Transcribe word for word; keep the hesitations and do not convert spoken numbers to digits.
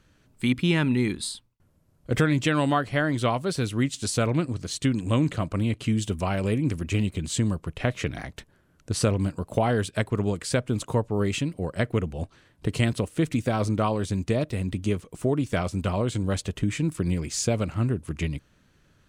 V P M News. Attorney General Mark Herring's office has reached a settlement with a student loan company accused of violating the Virginia Consumer Protection Act. The settlement requires Equitable Acceptance Corporation, or Equitable, to cancel fifty thousand dollars in debt and to give forty thousand dollars in restitution for nearly seven hundred Virginia